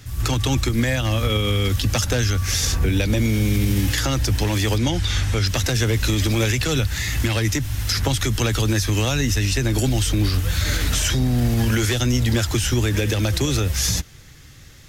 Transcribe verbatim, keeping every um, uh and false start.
En tant que maire euh, qui partage la même crainte pour l'environnement, euh, je partage avec euh, le monde agricole. Mais en réalité, je pense que pour la coordination rurale, il s'agissait d'un gros mensonge. Sous le vernis du Mercosur et de la dermatose,